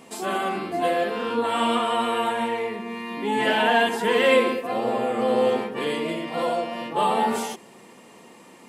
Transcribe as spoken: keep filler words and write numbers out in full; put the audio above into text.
Some little line, yeah, take for old people, long